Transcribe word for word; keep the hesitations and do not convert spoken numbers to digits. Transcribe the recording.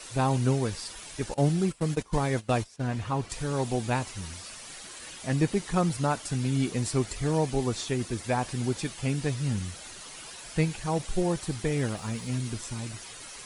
Thou knowest, if only from the cry of thy Son, how terrible that is. And if it comes not to me in so terrible a shape as that in which it came to him, think how poor to bear I am beside